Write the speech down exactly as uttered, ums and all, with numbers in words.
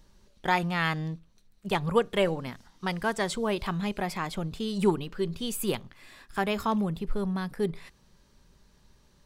รายงานอย่างรวดเร็วเนี่ยมันก็จะช่วยทำให้ประชาชนที่อยู่ในพื้นที่เสี่ยงเขาได้ข้อมูลที่เพิ่มมากขึ้น